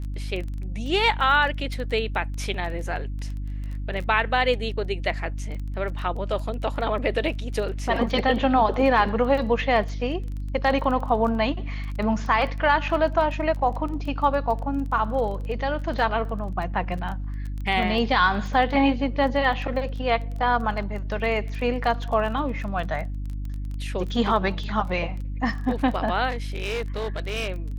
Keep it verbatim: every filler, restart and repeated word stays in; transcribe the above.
সে দিয়ে আর কিছুতেই পাচ্ছি না রেজাল্ট, মানে বারবার এদিক ওদিক দেখাচ্ছে। তারপর ভাবো তখন তখন আমার ভেতরে কি চলছে, মানে যেটার জন্য অধীর আগ্রহে বসে আছি সেটারই কোনো খবর নাই, এবং সাইট ক্রাশ হলে তো আসলে কখন ঠিক হবে কখন পাবো এটারও তো জানার কোনো উপায় থাকে না। মানে এই যে আনসার্টেনিটিটা যে আসলে কি একটা মানে ভেতরে থ্রিল কাজ করে না ওই সময়টায়, কি হবে কি হবে। বাবা সে তো মানে